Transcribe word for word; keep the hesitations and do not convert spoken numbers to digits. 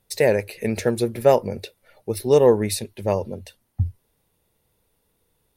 Static in terms of development, with little recent development.